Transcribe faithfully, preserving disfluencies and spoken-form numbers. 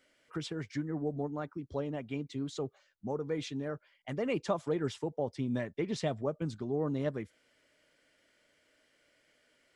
Chris Harris Junior will more than likely play in that game too, so motivation there. And then a tough Raiders football team that they just have weapons galore, and they have a